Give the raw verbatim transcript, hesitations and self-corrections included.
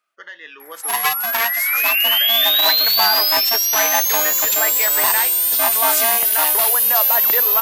ก็ได้เรียนรู้ว่าตัวเองเคยเคยแบบนี้